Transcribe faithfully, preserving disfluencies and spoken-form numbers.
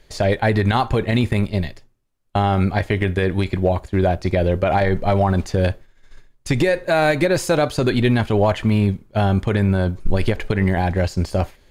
site. I did not put anything in it. Um, I figured that we could walk through that together, but I, I wanted to to get uh, get us set up so that you didn't have to watch me um, put in the, like you have to put in your address and stuff